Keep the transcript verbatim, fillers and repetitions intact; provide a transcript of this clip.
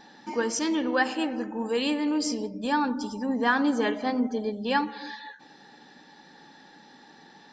Deg wassan lwaḥid, deg ubrid n usbeddi n tegduda n yizerfan n tlelli.